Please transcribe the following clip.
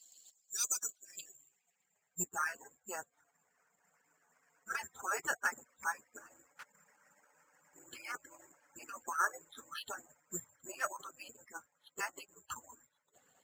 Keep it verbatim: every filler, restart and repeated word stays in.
Ya bakın die diamond yet. Ein heute eine Zeit sein. Lehrbuch, den normalen Zustand des mehr oder weniger ständigen Tons.